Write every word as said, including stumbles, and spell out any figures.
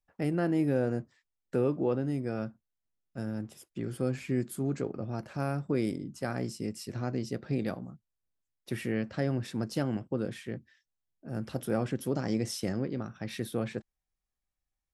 哎，那那个德国的那个，嗯、就是比如说是猪肘的话，它会加一些其他的一些配料吗？就是它用什么酱吗？或者是，嗯、它主要是主打一个咸味吗？还是说是？